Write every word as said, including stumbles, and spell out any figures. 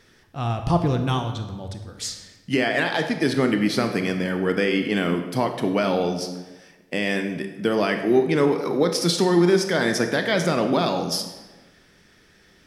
uh, popular knowledge of the multiverse. Yeah, and I think there's going to be something in there where they, you know, talk to Wells and they're like, well, you know, what's the story with this guy? And it's like, that guy's not a Wells.